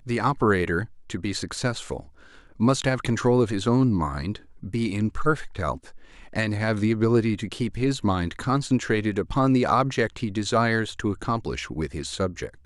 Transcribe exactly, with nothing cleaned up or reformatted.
The operator, to be successful, must have control of his own mind, be in perfect health, and have the ability to keep his mind concentrated upon the object he desires to accomplish with his subject.